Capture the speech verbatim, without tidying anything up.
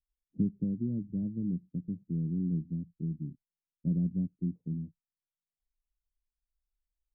حسابی از جو مثبت خیابون لذت بردیم و بعد رفتیم خونه.